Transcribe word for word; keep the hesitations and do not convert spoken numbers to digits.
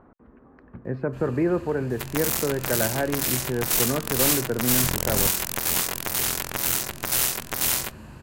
Es absorbido por el desierto de Kalahari y se desconoce dónde terminan sus aguas.